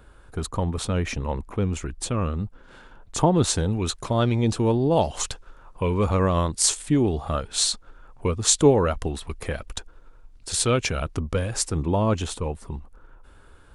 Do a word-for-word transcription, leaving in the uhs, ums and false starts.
Because conversation on Klim's return, Thomasin was climbing into a loft over her aunt's fuel house, where the store apples were kept, to search out the best and largest of them.